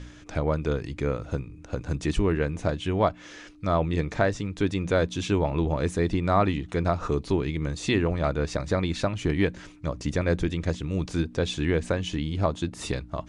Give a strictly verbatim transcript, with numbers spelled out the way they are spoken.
台湾的一个很很很杰出的人才之外，那我们也很开心，最近在知识网络 S A T Knowledge 跟他合作一门谢荣雅的想象力商学院，即将在最近开始募资，在十月三十一号之前